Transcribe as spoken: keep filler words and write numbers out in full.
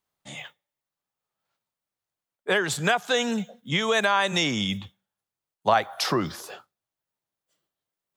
There's nothing you and I need like truth.